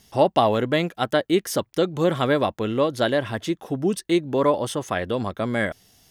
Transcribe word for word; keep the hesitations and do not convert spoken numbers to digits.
हो power bank आतां एक सप्तकभर हांवें वापरलो जाल्यार हाची खुबूच एक बरो असो फायदो म्हाका मेळ्ळा.